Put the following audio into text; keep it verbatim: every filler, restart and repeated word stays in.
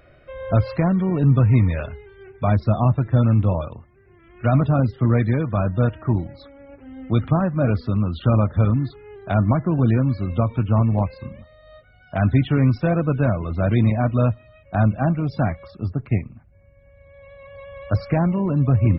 A Scandal in Bohemia by Sir Arthur Conan Doyle. Dramatized for radio by Bert Coules. With Clive Merrison as Sherlock Holmes and Michael Williams as Doctor John Watson. And featuring Sarah Bedell as Irene Adler and Andrew Sachs as the King. A Scandal in Bohemia.